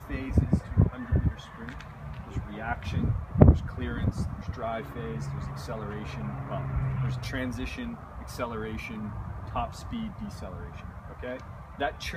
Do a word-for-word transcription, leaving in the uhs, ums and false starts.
phases to a hundred meter sprint. There's reaction, there's clearance, there's drive phase, there's acceleration, well, there's transition, acceleration, top speed, deceleration, okay? That